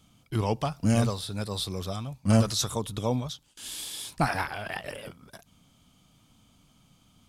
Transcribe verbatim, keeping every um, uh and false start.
Europa, ja. net, als, net als Lozano. Ja. Dat het zijn grote droom was. Nou ja,